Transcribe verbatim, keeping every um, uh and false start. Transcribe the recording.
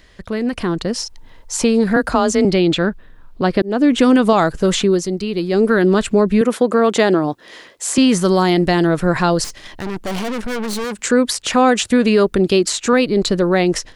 Jacqueline the Countess, seeing her cause in danger, like another Joan of Arc, though she was indeed a younger and much more beautiful girl general, seized the lion banner of her house, and at the head of her reserve troops charged through the open gate straight into the ranks